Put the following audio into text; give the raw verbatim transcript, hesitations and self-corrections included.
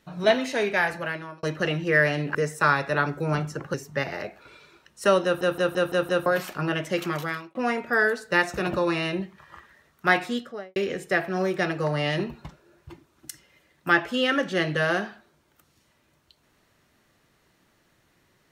Let me show you guys what I normally put in here and this side that I'm going to put this bag. So the, the, the, the, the, the first, I'm going to take my round coin purse. That's going to go in. My key clay is definitely going to go in. My P M agenda.